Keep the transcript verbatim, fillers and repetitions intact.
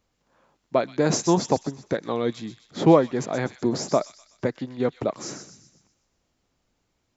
But there's no stopping technology, so I guess I have to start packing earplugs.